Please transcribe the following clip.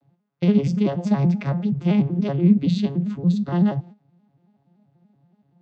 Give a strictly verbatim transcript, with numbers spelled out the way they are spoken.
Er ist derzeit Kapitän der libyschen Fußballer.